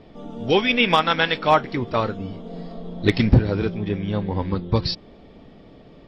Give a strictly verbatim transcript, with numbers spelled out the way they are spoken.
वो भी नहीं माना, मैंने काट के उतार दी। लेकिन फिर हजरत मुझे मियां मोहम्मद बख्श